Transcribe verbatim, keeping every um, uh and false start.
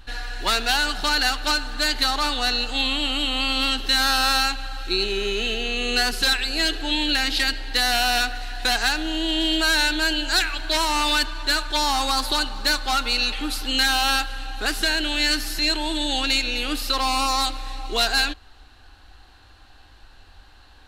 وما خلق الذكر والأنثى إن سعيكم لشتى فأما من أعطى واتقى وصدق بالحسنى فسنيسره لليسرى وأما